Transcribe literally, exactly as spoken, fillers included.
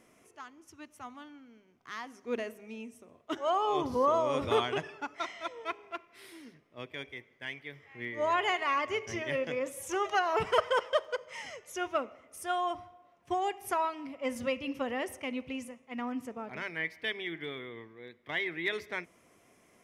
stunts with someone as good as me, so. Oh, oh oh God. Okay, okay. Thank you. We, what an attitude it is. Super. Super. So, fourth song is waiting for us. Can you please announce about Anna, it? Next time you do, uh, try real stunt.